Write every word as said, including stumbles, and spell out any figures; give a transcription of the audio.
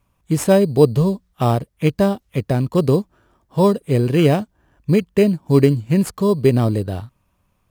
ᱤᱥᱟᱹᱭ, ᱵᱳᱫᱽᱫᱷᱚ ᱟᱨ ᱮᱴᱟᱜ ᱮᱴᱟᱱ ᱠᱚᱫᱚ ᱦᱚᱲ ᱮᱞ ᱨᱮᱭᱟᱜ ᱢᱤᱫᱴᱮᱱ ᱦᱩᱰᱤᱧ ᱦᱤᱸᱥ ᱠᱚ ᱵᱮᱱᱟᱣ ᱞᱮᱫᱟ ᱾